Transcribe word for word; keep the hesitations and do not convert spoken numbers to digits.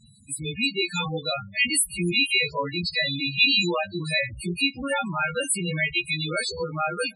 इसमें भी देखा होगा। एंड इस थ्योरी के according Stanley he you are to है, क्योंकि पूरा मार्वल सिनेमैटिक यूनिवर्स और मार्वल